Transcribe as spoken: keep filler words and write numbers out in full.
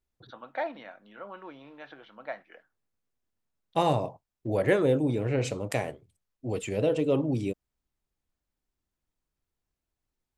什么概念啊？你认为露营应该是个什么感觉？哦，我认为露营是什么概念？我觉得这个露营。